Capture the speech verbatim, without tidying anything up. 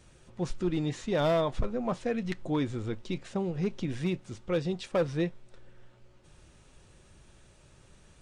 postura inicial, fazer uma série de coisas aqui que são requisitos para a gente fazer